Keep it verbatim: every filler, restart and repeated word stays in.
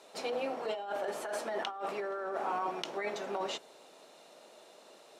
Continue with assessment of your um, range of motion.